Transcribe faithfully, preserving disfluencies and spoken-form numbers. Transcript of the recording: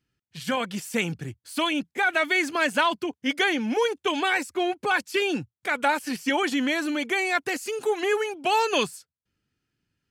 Jogue sempre, sonhe cada vez mais alto e ganhe muito mais com o Platin! Cadastre-se hoje mesmo e ganhe até cinco mil em bônus!